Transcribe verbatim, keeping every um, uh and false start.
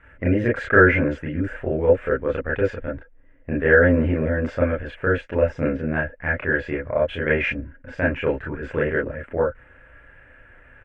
In these excursions the youthful Wilfred was a participant, and therein he learned some of his first lessons in that accuracy of observation essential to his later life work.